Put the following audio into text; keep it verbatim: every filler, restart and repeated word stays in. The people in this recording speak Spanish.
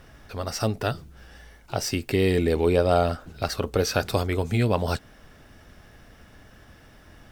Semana Santa. Así que le voy a dar la sorpresa a estos amigos míos. Vamos a